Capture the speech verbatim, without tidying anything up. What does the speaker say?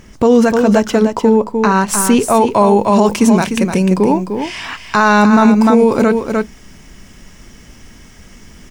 spoluzakladateľku a C O O Holky z marketingu a mamku ro- ro-